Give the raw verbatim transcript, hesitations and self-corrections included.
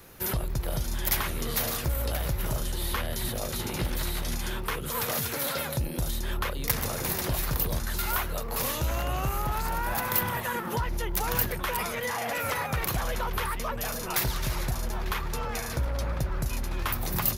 Fucked up, niggas acting flat, pause with sad saucy innocent. Who the fuck protecting us while you bugging block a block? Cause I got questions. I got a question! Why would you take it out of here? Can we go back on everything?